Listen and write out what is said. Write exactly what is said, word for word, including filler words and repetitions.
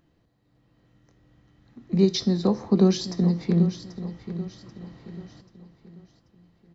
вечный зов художественный фильм